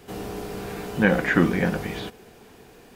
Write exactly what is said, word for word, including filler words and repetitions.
They are truly enemies.